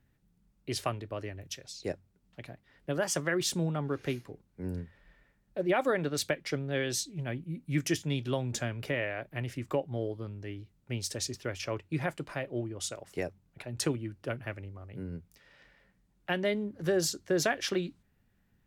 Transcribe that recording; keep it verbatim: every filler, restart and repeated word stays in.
is funded by the N H S. Yeah. Okay. Now, that's a very small number of people. Mm. At the other end of the spectrum, there is, you know, you, you just need long-term care. And if you've got more than the means tested threshold, you have to pay it all yourself. Yeah. Okay. Until you don't have any money. Mm. And then there's there's actually